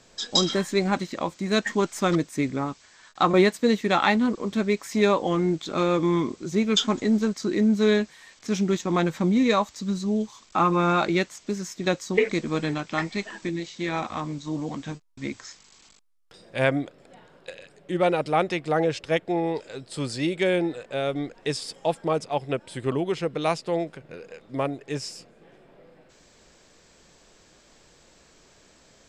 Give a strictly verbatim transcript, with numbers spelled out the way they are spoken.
Und deswegen hatte ich auf dieser Tour zwei Mitsegler. Aber jetzt bin ich wieder einhand unterwegs hier und ähm, segel von Insel zu Insel. Zwischendurch war meine Familie auch zu Besuch. Aber jetzt, bis es wieder zurückgeht über den Atlantik, bin ich hier ähm, solo unterwegs. Ähm, über den Atlantik lange Strecken äh, zu segeln, ähm, ist oftmals auch eine psychologische Belastung. Man ist